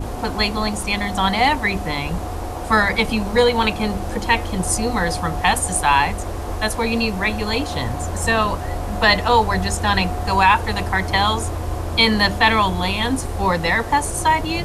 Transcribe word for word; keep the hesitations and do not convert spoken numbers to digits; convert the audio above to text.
put labeling standards on everything. For if you really want to con protect consumers from pesticides, that's where you need regulations. So, but oh, we're just gonna go after the cartels in the federal lands for their pesticide use?